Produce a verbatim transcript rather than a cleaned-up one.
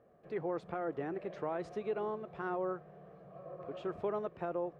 fifty horsepower. Danica tries to get on the power, puts her foot on the pedal.